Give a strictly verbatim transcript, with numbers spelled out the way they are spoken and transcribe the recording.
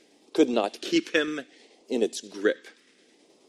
could not keep him in its grip.